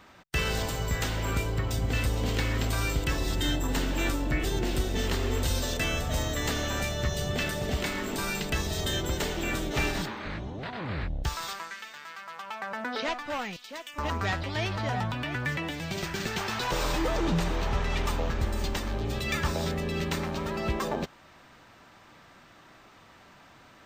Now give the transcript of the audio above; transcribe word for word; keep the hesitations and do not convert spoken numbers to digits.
Checkpoint. Checkpoint. Congratulations.